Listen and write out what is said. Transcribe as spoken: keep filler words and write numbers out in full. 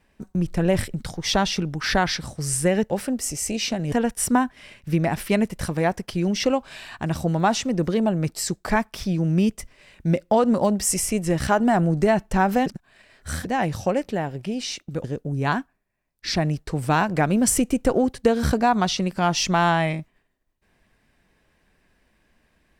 מתהלך עם תחושה של בושה שחוזרת באופן בסיסי שאני על עצמה, והיא מאפיינת את חוויית הקיום שלו. אנחנו ממש מדברים על מצוקה קיומית מאוד מאוד בסיסית. זה אחד מעמודי התווך. היכולת להרגיש ראויה, שאני טובה, גם אם עשיתי טעות דרך אגב, מה שנקרא אשמה